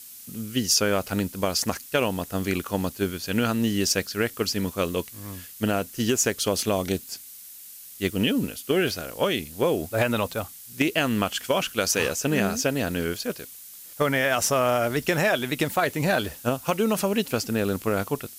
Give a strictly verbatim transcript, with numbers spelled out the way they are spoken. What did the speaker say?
visar ju att han inte bara snackar om att han vill komma till U F C. Nu är han nio sex record, Simon Sköld, och mm. men när tio sex har slagit Diego Nunes, då är det så här, oj, wow. Det händer något, ja. Det är en match kvar skulle jag säga, sen är, mm. jag, sen är han i U F C typ. Hörrni, alltså vilken helg, vilken fighting-helg. Ja. Har du någon favoritfesten, Elin, på det här kortet?